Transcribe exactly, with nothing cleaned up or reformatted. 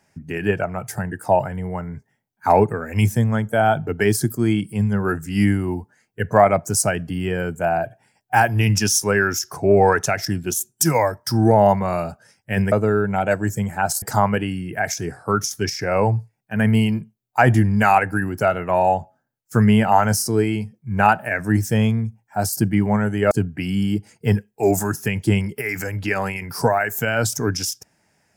did it. I'm not trying to call anyone out or anything like that. But basically in the review, it brought up this idea that at Ninja Slayer's core, it's actually this dark drama, and the other, not everything has to comedy actually hurts the show. And I mean, I do not agree with that at all. For me, honestly, not everything has to be one or the other to be an overthinking Evangelion cry fest or just